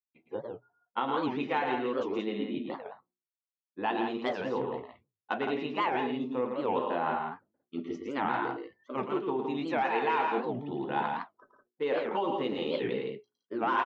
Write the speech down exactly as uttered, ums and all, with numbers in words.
a modificare il loro stile di vita, l'alimentazione, a verificare il microbiota intestinale, soprattutto utilizzare l'agopuntura per contenere la